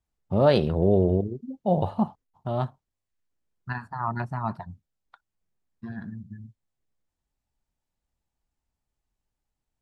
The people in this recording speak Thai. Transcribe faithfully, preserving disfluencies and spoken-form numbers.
เฮ้ยโอ้โหโอ้โหเออน่าเศร้าน่าเศร้าจังอ่า